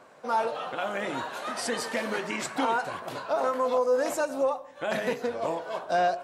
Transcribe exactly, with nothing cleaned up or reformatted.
Mal. Ah oui, c'est ce qu'elles me disent toutes. À, à un moment donné, ça se voit. Ah oui. Bon. Euh,